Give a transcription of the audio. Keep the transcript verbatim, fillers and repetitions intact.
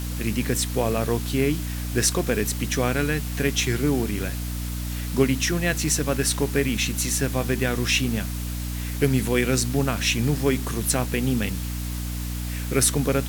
Ridică-ți poala rochiei, descopere-ți picioarele, treci râurile. Goliciunea ți se va descoperi și ți se va vedea rușinea. Îmi voi răzbuna și nu voi cruța pe nimeni. Răscumpărătorul